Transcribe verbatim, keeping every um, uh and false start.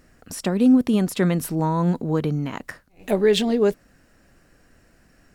starting with the instrument's long wooden neck. Originally with